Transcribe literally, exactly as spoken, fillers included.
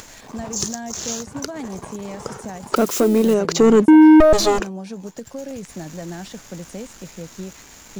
Навіть знають про існування цієї асоціації. Як фамілія актера? Вона може бути корисна для наших поліцейських, які